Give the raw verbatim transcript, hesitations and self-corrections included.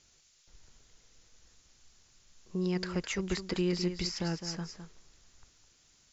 нет, хочу быстрее записаться.